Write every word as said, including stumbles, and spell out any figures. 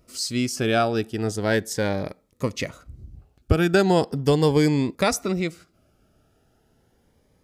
в свій серіал, який називається «Ковчег». Перейдемо до новин кастингів.